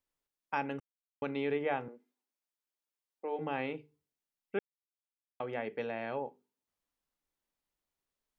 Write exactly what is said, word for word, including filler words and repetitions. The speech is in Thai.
อ่านหนังสือวันนี้หรือยังรู้ไหมเรื่องข่าวใหญ่ไปแล้ว